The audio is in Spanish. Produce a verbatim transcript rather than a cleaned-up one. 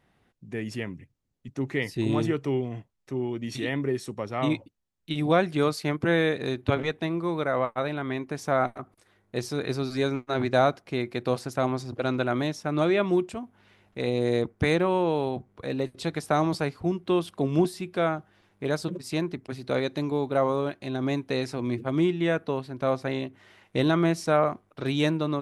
de diciembre. ¿Y tú qué? ¿Cómo ha Sí. sido tu, tu Y, diciembre, tu y- pasado? igual yo siempre, eh, todavía tengo grabada en la mente esa, eso- esos días de Navidad que, que todos estábamos esperando en la mesa. No había mucho, eh, pero el hecho de que estábamos ahí juntos con música era suficiente. Y pues si todavía tengo grabado en la mente eso, mi familia, todos sentados ahí en la mesa, riéndonos.